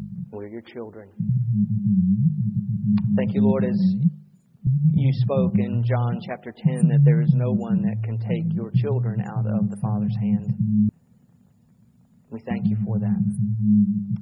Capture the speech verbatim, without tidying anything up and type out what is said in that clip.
We're your children. Thank you, Lord, as you spoke in John chapter ten that there is no one that can take your children out of the Father's hand. We thank you for that.